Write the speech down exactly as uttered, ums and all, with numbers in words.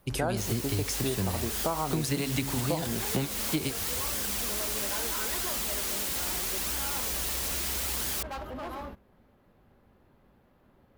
sécurisé et exceptionnel. Comme vous allez le découvrir, mon métier est...